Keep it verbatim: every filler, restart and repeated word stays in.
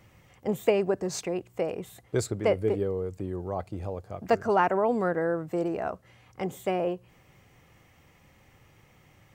and say with a straight face. This could be the video the, of the Iraqi helicopter. The collateral murder video, and say,